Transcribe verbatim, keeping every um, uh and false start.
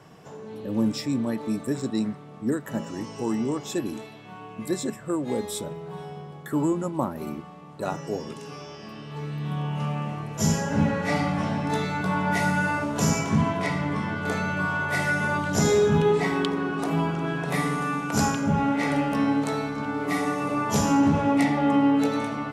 And when she might be visiting your country or your city, visit her website, karunamai dot org.